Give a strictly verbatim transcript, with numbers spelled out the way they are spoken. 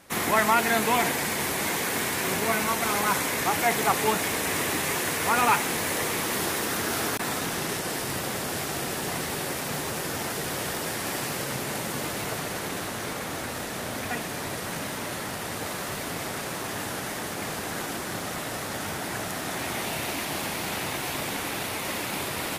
Vou armar a grandona. Eu vou armar pra lá, lá perto da ponte. Bora lá.